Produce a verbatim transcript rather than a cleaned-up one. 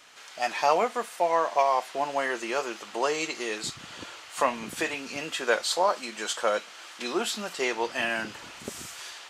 And however far off one way or the other the blade is from fitting into that slot you just cut, you loosen the table and